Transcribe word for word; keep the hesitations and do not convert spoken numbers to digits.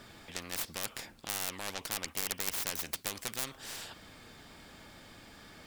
in this book. Uh, Marvel Comic Database says it's both of them.